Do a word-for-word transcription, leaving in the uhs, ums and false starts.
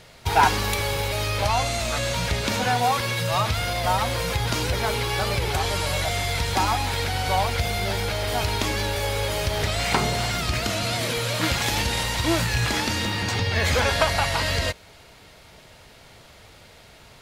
ตัดสองแสดงว่าสองสามไม่ใช่ถ้าเป็นสามก็เหมือนกันสามสองหนึ่งครับ